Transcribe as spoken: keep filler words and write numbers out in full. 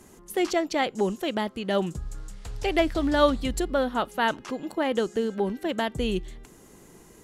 xây trang trại bốn phẩy ba tỷ đồng. Cách đây không lâu, YouTuber họ Phạm cũng khoe đầu tư bốn phẩy ba tỷ